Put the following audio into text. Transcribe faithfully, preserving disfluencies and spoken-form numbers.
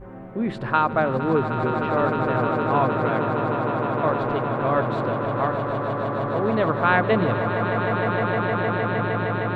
We used to hop out of the woods and go charging down with an hog tractor, carts taking garden stuff to market, but we never hived any of it.